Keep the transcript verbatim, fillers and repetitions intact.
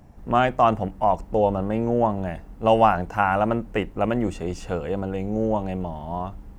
ไม่ตอนผมออกตัวมันไม่ง่วงไงระหว่างทางแล้วมันติดแล้วมันอยู่เฉยๆมันเลยง่วงไงหมอ